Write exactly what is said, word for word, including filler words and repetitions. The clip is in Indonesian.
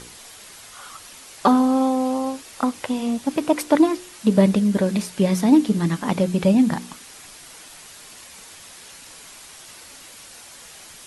Oh, oke. Tapi teksturnya dibanding brownies biasanya gimana, Kak? Ada bedanya nggak?